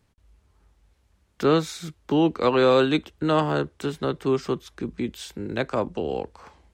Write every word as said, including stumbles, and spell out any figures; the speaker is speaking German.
Das Burgareal liegt innerhalb des Naturschutzgebiets Neckarburg.